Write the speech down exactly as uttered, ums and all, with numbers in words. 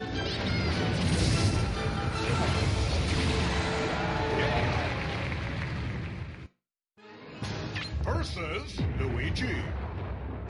Versus Luigi.